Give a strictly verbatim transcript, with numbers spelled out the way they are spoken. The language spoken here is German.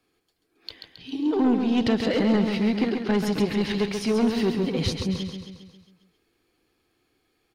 Hin und wieder verändern Vögel, weil sie die Reflexion für den echten